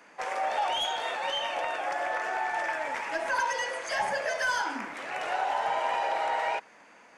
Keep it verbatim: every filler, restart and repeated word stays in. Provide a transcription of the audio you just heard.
The fabulous Jessica Dunn.